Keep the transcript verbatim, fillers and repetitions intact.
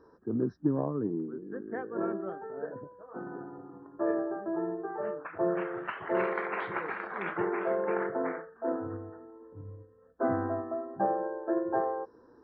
to Miss New Orleans. Sit Captain Undress.